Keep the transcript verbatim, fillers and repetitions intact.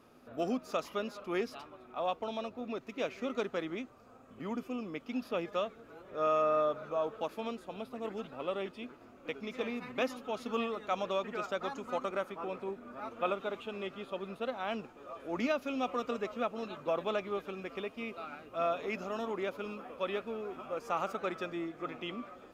बहुत suspense twist आपण मानकू एतिकी assure करि परिबी ब्यूटीफुल मेकिंग सहित परफॉर्मेंस समस्त बहुत भल रही टेक्निकली बेस्ट पॉसिबल काम दवा को चेष्टा करछु फोटोग्राफी कहतु कलर करेक्शन नहीं कि सब जिनस एंड ओडिया फिल्म आप देखिए आप गर्व लगे फिल्म देखिले कि यही धरण ओडिया फिल्म करने को साहस कर गोटे टीम